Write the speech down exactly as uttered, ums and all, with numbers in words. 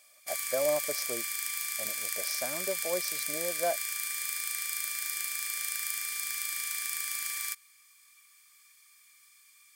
I fell off asleep, and it was the sound of voices near that...